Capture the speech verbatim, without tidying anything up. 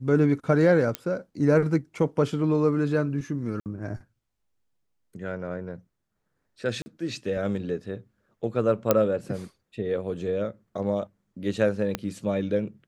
böyle bir kariyer yapsa ileride çok başarılı olabileceğini düşünmüyorum ya. Yani aynen. Şaşırttı işte ya milleti. O kadar para versen şeye hocaya ama geçen seneki İsmail'den